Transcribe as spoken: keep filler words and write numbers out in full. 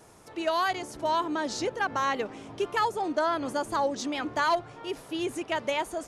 Piores formas de trabalho que causam danos à saúde mental e física dessas